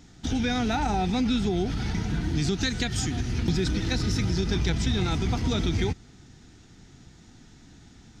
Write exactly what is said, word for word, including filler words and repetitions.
Trouvé un là à vingt-deux euros, des hôtels capsules. Je vous expliquerai ce que c'est que des hôtels capsules, il y en a un peu partout à Tokyo.